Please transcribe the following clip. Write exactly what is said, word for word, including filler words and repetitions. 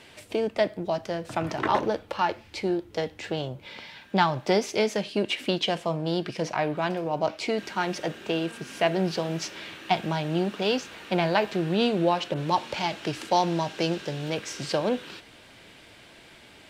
filtered water from the outlet pipe to the drain. Now, this is a huge feature for me because I run the robot two times a day for seven zones at my new place, and I like to re-wash the mop pad before mopping the next zone.